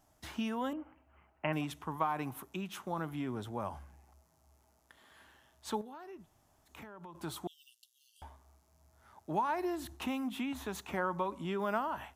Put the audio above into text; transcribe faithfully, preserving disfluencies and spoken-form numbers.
healing, and he's providing for each one of you as well. So why did he care about this world? Why does King Jesus care about you and I?